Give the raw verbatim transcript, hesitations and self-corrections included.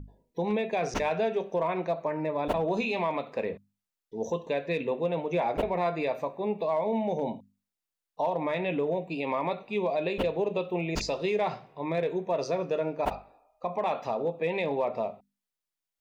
तुम में का ज्यादा जो कुरान का पढ़ने वाला वही इमामत करे। तो वो खुद कहते हैं लोगों ने मुझे आगे बढ़ा दिया, फकुन्त अउम्मुहुम, और मैंने लोगों की इमामत की, व अलैया बुर्दतुन लिसगीरा, और मेरे ऊपर जर्द रंग का कपड़ा था वो पहने हुआ था।